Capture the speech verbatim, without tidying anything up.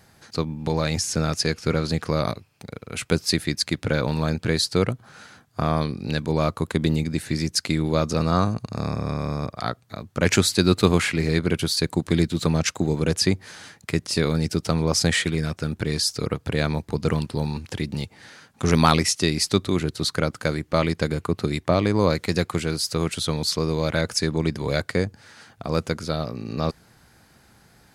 To bola inscenácia, ktorá vznikla špecificky pre online priestor a nebola ako keby nikdy fyzicky uvádzaná. A prečo ste do toho šli, hej? Prečo ste kúpili túto mačku vo vreci, keď oni to tam vlastne šili na ten priestor priamo pod Rondlom tri dni? Akože mali ste istotu, že to skrátka vypáli tak, ako to vypálilo, aj keď akože z toho, čo som odsledoval, reakcie boli dvojaké, ale tak za... Na